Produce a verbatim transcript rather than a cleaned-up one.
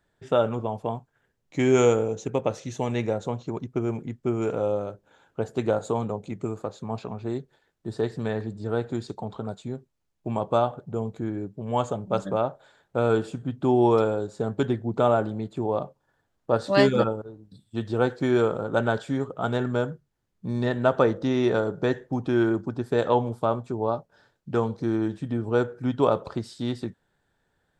ça à nos enfants que euh, c'est pas parce qu'ils sont nés garçons qu'ils ils peuvent, ils peuvent euh, rester garçons, donc ils peuvent facilement changer de sexe, mais je dirais que c'est contre nature pour ma part. Donc euh, pour moi, ça ne passe Ouais, pas. Euh, je suis plutôt, euh, c'est un peu dégoûtant à la limite, tu vois, parce que ouais, ouais, euh, je dirais que euh, la nature en elle-même n'est- n'a pas été euh, bête pour te, pour te faire homme ou femme, tu vois. Donc euh, tu devrais plutôt apprécier ce